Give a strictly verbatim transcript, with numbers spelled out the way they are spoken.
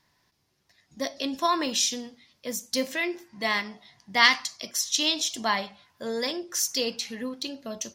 The information is different than that exchanged by link state routing protocols.